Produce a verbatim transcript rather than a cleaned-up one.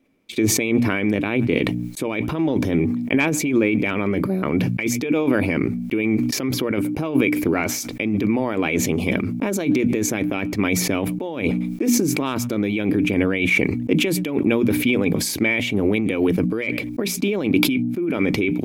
at the same time that I did, so I pummeled him, and as he laid down on the ground, I stood over him, doing some sort of pelvic thrust and demoralizing him. As I did this, I thought to myself, boy, this is lost on the younger generation. They just don't know the feeling of smashing a window with a brick, or stealing to keep food on the table